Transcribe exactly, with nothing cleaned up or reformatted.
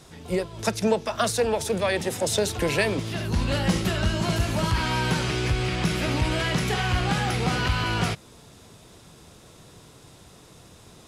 Il n'y a pratiquement pas un seul morceau de variété française que j'aime.